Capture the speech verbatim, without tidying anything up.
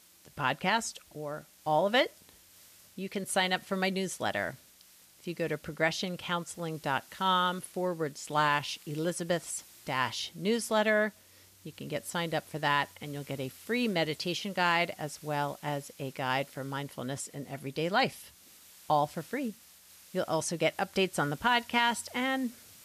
the podcast or all of it, you can sign up for my newsletter. If you go to progressioncounseling.com forward slash Elizabeth's dash newsletter, you can get signed up for that, and you'll get a free meditation guide as well as a guide for mindfulness in everyday life, all for free. You'll also get updates on the podcast and